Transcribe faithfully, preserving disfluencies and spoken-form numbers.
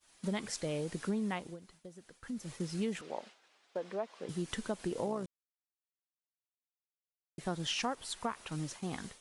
The next day the Green Knight went to visit the princess as usual, but directly he took up the oars he felt a sharp scratch on his hand.